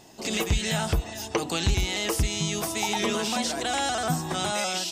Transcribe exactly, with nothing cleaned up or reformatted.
que me pilha, no colher fio, filho mais grave.